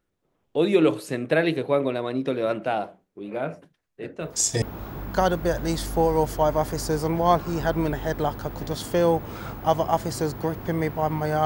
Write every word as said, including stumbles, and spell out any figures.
Odio los centrales que juegan con la manito levantada. ¿Ubicás esto? Sí. Got to be at least four or five officers, and while he had me in a headlock, I could just feel other officers gripping me by my arm.